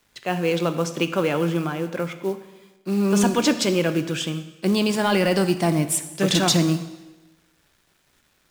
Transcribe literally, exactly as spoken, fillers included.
vieš, lebo strikovia už ju majú trošku. Mm. To sa po čepčení robí, tuším. Nie, my sme mali redový tanec to po čepčení.